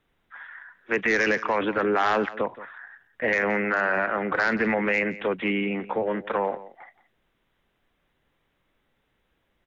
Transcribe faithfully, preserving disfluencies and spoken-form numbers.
vedere le cose dall'alto, è un, uh, un grande momento di incontro